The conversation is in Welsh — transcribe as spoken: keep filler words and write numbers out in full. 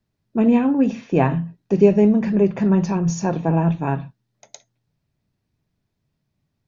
Mae'n iawn weithiau, dydy o ddim yn cymryd cymaint o amser fel arfer.